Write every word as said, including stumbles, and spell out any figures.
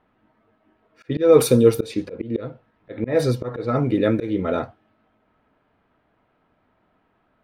Filla dels senyors de Ciutadilla, Agnès es va casar amb Guillem de Guimerà.